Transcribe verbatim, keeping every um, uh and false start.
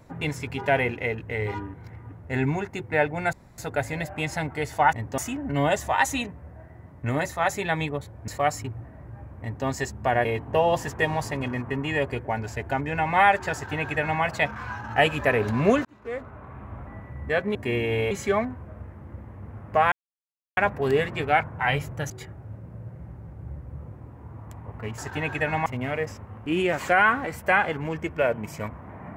tienes que quitar el, el, el, el múltiple. Algunas ocasiones piensan que es fácil. Entonces, no es fácil. No es fácil, amigos. No es fácil. Entonces, para que todos estemos en el entendido de que cuando se cambia una marcha, se tiene que quitar una marcha, hay que quitar el múltiple de admisión para, para poder llegar a estas. Ok, se tiene que quitar una marcha, señores. Y acá está el múltiple de admisión.